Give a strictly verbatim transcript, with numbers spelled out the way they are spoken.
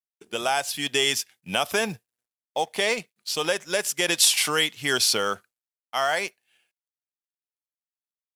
The last few days, nothing? Okay, so let, let's get it straight here, sir. All right?